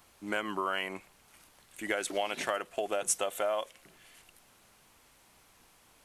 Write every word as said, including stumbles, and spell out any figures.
membrane. If you guys want to try to pull that stuff out,